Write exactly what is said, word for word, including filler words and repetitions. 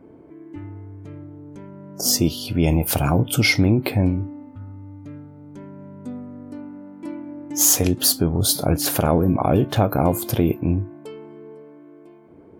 sich wie eine Frau zu schminken, selbstbewusst als Frau im Alltag auftreten,